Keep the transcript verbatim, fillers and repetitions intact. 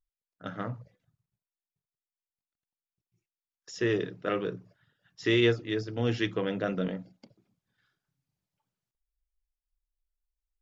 Ajá. Sí, tal vez. Sí, es, y es muy rico, me encanta a mí.